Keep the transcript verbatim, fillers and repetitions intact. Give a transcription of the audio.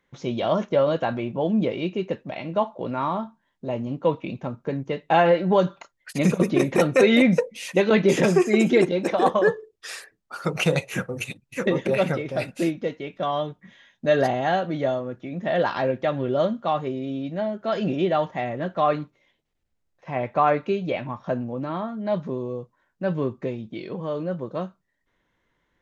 Xì dở hết trơn á, tại vì vốn dĩ cái kịch bản gốc của nó là những câu chuyện thần kinh trên à, quên những câu chuyện thần tiên, những câu chuyện thần tiên cho trẻ con. Ok ok những ok câu chuyện ok thần tiên cho trẻ con, nên là á, bây giờ mà chuyển thể lại rồi cho người lớn coi thì nó có ý nghĩa gì đâu. Thà nó coi thà coi cái dạng hoạt hình của nó nó vừa nó vừa kỳ diệu hơn, nó vừa có